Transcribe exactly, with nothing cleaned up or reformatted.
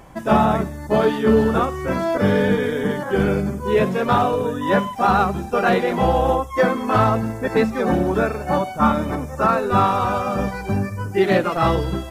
Dag på Jonas en fröken i ett emaljefass, så där det måkeman med fiskehoder och tangsallad. De vet att allt